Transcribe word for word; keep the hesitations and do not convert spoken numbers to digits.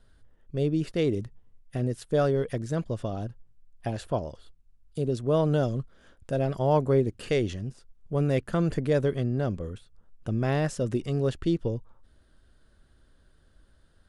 may be stated, and its failure exemplified, as follows. It is well known that on all great occasions, when they come together in numbers, the mass of the English people